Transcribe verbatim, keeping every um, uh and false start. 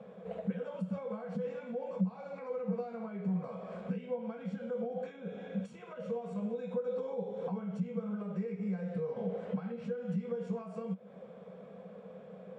വേദപുസ്തക ഭാഷയിൽ മൂന്ന് ഭാഗങ്ങൾ അവർ പ്രധാനമായിട്ടുണ്ട്. ദൈവം മനുഷ്യന്റെ മൂക്കിൽ ജീവശ്വാസം ഊതിക്കൊടുത്തു, അവൻ ജീവനുള്ള ദേഹിയായി തീർന്നു. മനുഷ്യൻ ജീവശ്വാസം